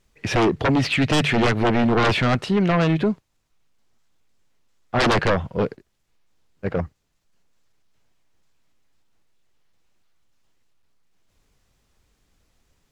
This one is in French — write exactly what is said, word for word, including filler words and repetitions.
C'est promiscuité, tu veux dire que vous avez une relation intime? Non, rien du tout? Ah, d'accord. Ouais, d'accord.